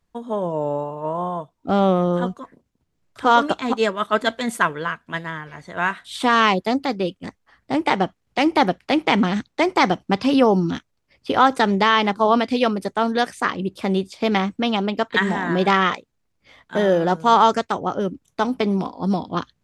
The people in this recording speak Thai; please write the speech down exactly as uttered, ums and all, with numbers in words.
โอ้โหเออเขาก็เขาก็มีไอพ่อกับพ่อ เดียว่าเขาจะเป็นเสาหลักมานานแล้วใช่ปะใช่ตั้งแต่เด็กอ่ะตั้งแต่แบบตั้งแต่แบบตั้งแต่มาตั้งแต่แบบมัธยมอ่ะที่อ้อจำได้นะเพราะว่ามัธยมมันจะต้องเลือกสายวิทย์คณิตใช่ไหมไม่งั้นมันก็เป็นหมออ่าฮะไม่ได้เอเออแล้วพ่ออ้ออก็ตอบว่าเออต้องเป็นหมอหมออ่ะ